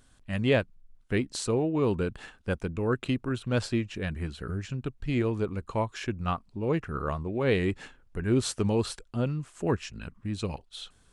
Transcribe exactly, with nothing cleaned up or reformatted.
And yet, fate so willed it that the doorkeeper's message and his urgent appeal that Lecoq should not loiter on the way produced the most unfortunate results.